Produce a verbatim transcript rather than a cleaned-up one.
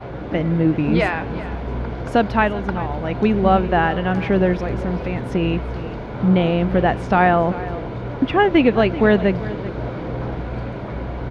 in movies. Yeah, yeah. Subtitles and all. Like, we love that, and I'm sure there's like some fancy name for that style. I'm trying to think of like where the